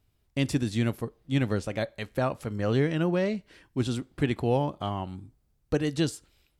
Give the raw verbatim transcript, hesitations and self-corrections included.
into this universe. Like I, it felt familiar in a way, which was pretty cool. Um, but it just